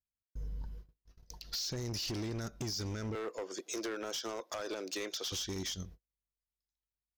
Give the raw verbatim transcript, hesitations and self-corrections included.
Saint Helena is a member of the International Island Games Association.